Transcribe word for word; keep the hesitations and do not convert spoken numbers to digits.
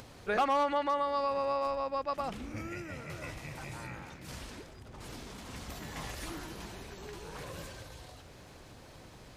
Vamos, vamos, vamos, vamos, vamos, vamos, vamos, vamos.